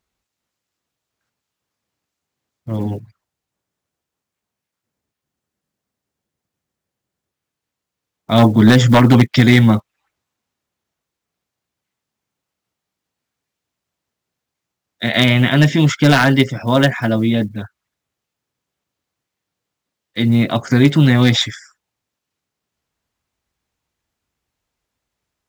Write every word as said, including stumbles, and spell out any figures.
آه. آه، جلاش برضه بالكريمة. أ أ يعني أنا في مشكلة عندي في حوار الحلويات ده. إن أكتريته نواشف.